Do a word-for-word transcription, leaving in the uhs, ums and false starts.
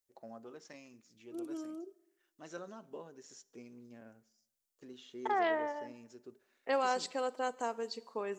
com adolescentes, de adolescentes. Uhum. Mas ela não aborda esses teminhas clichês, é, adolescentes e tudo. Eu assim, acho que ela tratava de coisas